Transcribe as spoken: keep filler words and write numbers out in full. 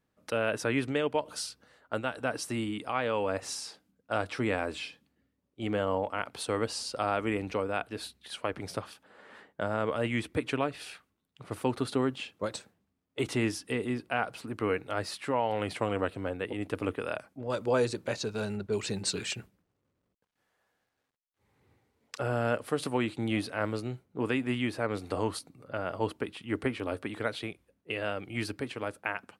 Uh, so I use Mailbox, and that that's the iOS uh, triage email app service. Uh, I really enjoy that, just, just swiping stuff. Um, I use PictureLife for photo storage. Right. It is it is absolutely brilliant. I strongly, strongly recommend it. You need to have a look at that. Why why is it better than the built-in solution? Uh, first of all, you can use Amazon. Well, they, they use Amazon to host uh, host picture, your PictureLife, but you can actually um, use the PictureLife app